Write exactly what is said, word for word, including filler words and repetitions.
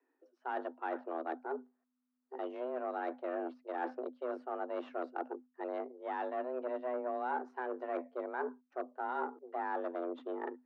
Sadece Python'a odaklan. Yani junior olarak girirsin, girersin. iki yıl sonra değişir o zaten. Hani diğerlerin gireceği yola sen direkt girmen çok daha değerli benim için yani.